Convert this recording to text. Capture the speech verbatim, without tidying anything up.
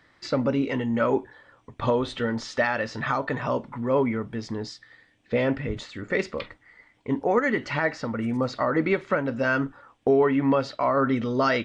somebody in a note or post or in status, and how it can help grow your business fan page through Facebook. In order to tag somebody, you must already be a friend of them, or you must already like